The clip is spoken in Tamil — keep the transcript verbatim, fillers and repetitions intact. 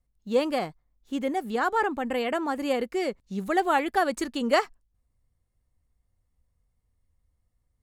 ஏங்க, இது என்ன வியாபாரம் பண்ற இடம் மாதிரியா இருக்கு? இவ்வளவு அழுக்கா வச்சிருக்கீங்க?